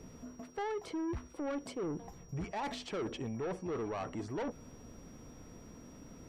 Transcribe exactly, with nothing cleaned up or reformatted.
four two four two. The Acts Church in North Little Rock is located